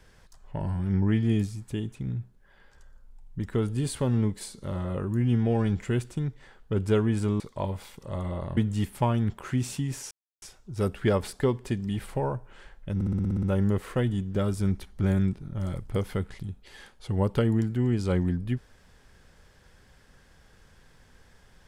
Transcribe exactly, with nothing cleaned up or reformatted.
Oh, I'm really hesitating because this one looks uh, really more interesting, but there is a lot of uh, redefined creases that we have sculpted before, and I'm afraid it doesn't blend uh, perfectly. So what I will do is I will do